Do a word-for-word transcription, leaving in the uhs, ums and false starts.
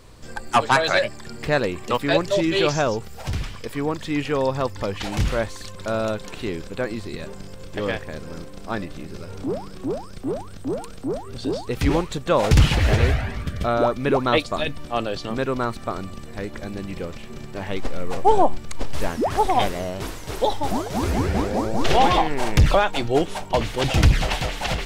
Oh, thanks, already. Kelly, if you want to use your health, if you want to use your health potion, you press uh, Q, but don't use it yet. You're okay. okay at the moment. I need to use it though. What's this? If you want to dodge, Kelly, uh, middle mouse Hake's button. Dead. Oh no, it's not. Middle mouse button, Hake, and then you dodge. The Hake, uh, roll. Oh. Dan. Oh. Kelly. Oh. Oh. Come at me, wolf. I'll dodge you.